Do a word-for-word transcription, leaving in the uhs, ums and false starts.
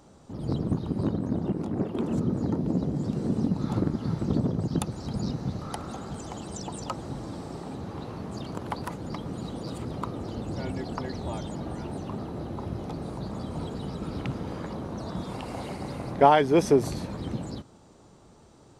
Guys, this is